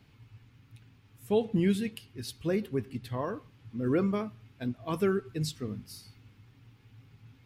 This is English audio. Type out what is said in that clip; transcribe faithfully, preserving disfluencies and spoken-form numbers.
Folk music is played with guitar, marimba, and other instruments.